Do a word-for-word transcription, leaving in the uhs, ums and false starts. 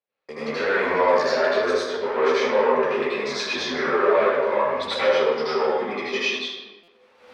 Integrating Lawrence activist operational undertakings to secure reliable arms, special control communications.